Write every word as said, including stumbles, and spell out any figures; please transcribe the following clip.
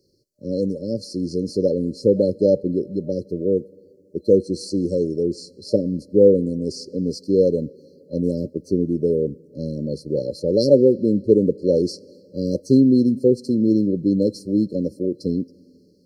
uh, in the off season, so that when you show back up and get get back to work, the coaches see, hey, there's something's growing in this in this kid, and and the opportunity there um, as well. So a lot of work being put into place. Uh, team meeting, first team meeting will be next week on the fourteenth.